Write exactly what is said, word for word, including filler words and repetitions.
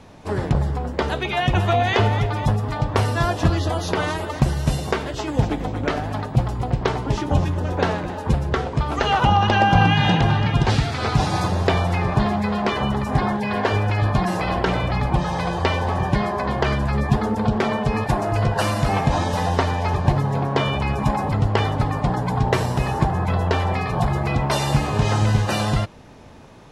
At the beginning of fame, now Julie's on smack, and she won't be coming back. But she won't be coming back for the holiday.